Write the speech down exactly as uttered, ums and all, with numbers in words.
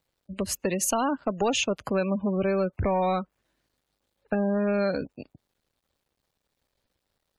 або в сторісах, або ж от коли ми говорили про е,